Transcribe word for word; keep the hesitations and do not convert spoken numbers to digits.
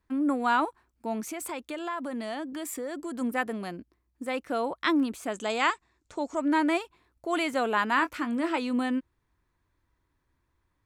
आं न'आव गंसे साइकेल लाबोनो गोसो गुदुं जादोंमोन, जायखौ आंनि फिसाज्लाया थख्रबनानै कलेजाव लाना थांनो हायोमोन।